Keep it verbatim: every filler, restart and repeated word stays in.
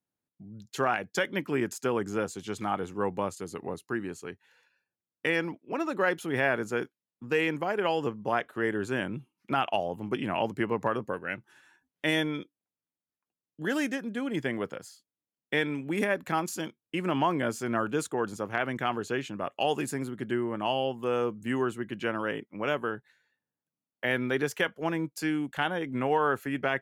tried. Technically, it still exists. It's just not as robust as it was previously. And one of the gripes we had is that they invited all the Black creators in, not all of them, but, you know, all the people who are part of the program, and really didn't do anything with us. And we had constant, even among us in our Discords and stuff, having conversation about all these things we could do and all the viewers we could generate and whatever. And they just kept wanting to kind of ignore our feedback